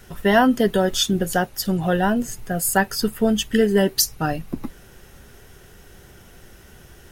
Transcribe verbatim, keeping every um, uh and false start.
auch während der deutschen Besatzung Hollands das Saxophonspiel selbst bei.